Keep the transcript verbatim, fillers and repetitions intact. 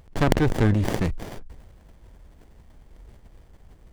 Chapter thirty-six.